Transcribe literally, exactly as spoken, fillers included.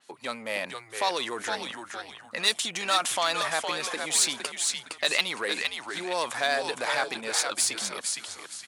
Young man, young man, follow your dream. Follow your dream. And if you do not find the happiness that you seek, at any rate, you will have had the happiness of seeking it.